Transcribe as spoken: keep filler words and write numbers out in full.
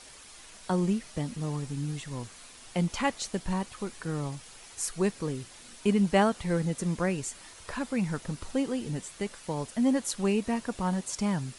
A leaf bent lower than usual and touched the patchwork girl. Swiftly, it enveloped her in its embrace, covering her completely in its thick folds, and then it swayed back upon its stem.